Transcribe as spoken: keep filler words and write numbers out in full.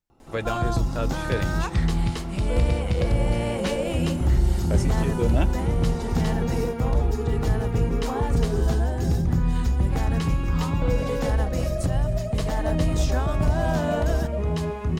vai dar um resultado diferente. Faz sentido, né?